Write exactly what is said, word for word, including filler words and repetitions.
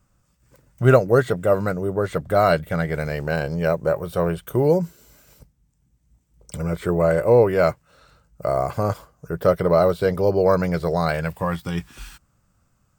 We don't worship government, we worship God. Can I get an amen? Yep, that was always cool. I'm not sure why. Oh, yeah. Uh-huh. They're talking about, I was saying global warming is a lie. And, of course, they